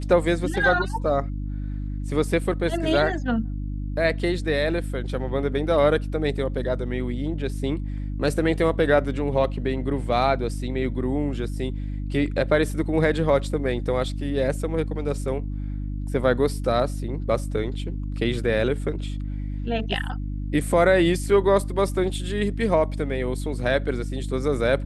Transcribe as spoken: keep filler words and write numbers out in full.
que talvez você vá Não, gostar. Se você for é pesquisar, mesmo. é Cage the Elephant, é uma banda bem da hora que também tem uma pegada meio indie, assim, mas também tem uma pegada de um rock bem groovado, assim, meio grunge, assim, que é parecido com o Red Hot também. Então acho que essa é uma recomendação que você vai gostar, assim, bastante. Cage the Elephant. Legal. E fora isso, eu gosto bastante de hip hop também. Eu ouço uns rappers, assim, de todas as épocas.